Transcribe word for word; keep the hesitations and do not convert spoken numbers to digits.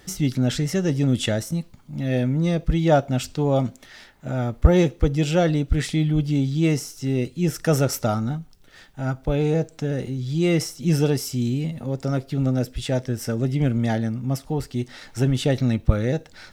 Действительно, шестьдесят один участник. Мне приятно, что проект поддержали и пришли люди есть из Казахстана. Поэт есть из России, вот он активно у нас печатается, Владимир Мялин, московский замечательный поэт.